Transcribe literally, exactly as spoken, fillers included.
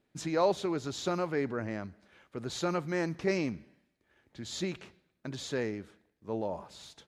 he also is a son of Abraham. For the Son of Man came to seek and to save the lost.